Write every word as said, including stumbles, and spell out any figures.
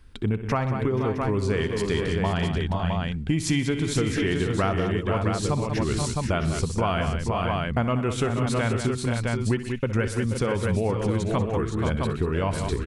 In a tranquil or prosaic state of mind, he sees it associated rather with what is sumptuous than sublime, and under circumstances which address themselves more to his comfort than his curiosity.